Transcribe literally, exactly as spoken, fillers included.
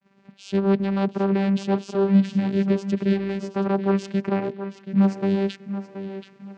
Сегодня мы отправляемся в солнечный и гостеприимный Ставропольский край. Настоящий, настоящий.